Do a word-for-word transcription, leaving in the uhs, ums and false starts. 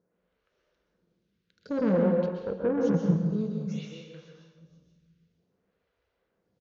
Караоке по ужину для мужчин.